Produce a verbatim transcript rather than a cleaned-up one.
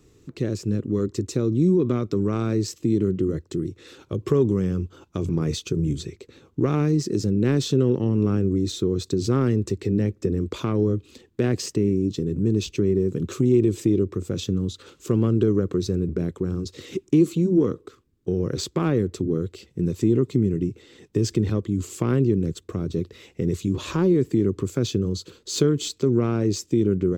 Podcast Network to tell you about the Rise Theater Directory, a program of Maestro Music. Rise is a national online resource designed to connect and empower backstage and administrative and creative theater professionals from underrepresented backgrounds. If you work or aspire to work in the theater community, this can help you find your next project. And if you hire theater professionals, search the Rise Theater Directory.